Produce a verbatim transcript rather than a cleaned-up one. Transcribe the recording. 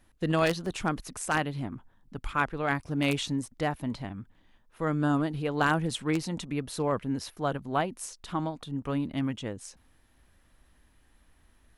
The noise of the trumpets excited him. The popular acclamations deafened him. For a moment he allowed his reason to be absorbed in this flood of lights, tumult, and brilliant images.